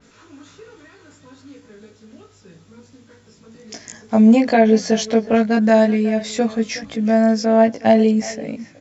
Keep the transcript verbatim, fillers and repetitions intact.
а мне кажется что прогадали я все хочу тебя называть алисой